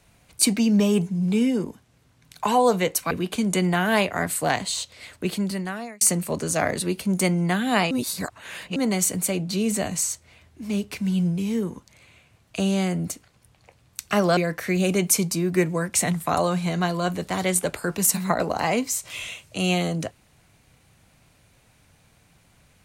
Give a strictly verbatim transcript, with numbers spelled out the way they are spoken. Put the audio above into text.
to be made new. All of it's why we can deny our flesh. We can deny our sinful desires. We can deny humanness and say, Jesus, make me new. And I love we are created to do good works and follow him. I love that that is the purpose of our lives. And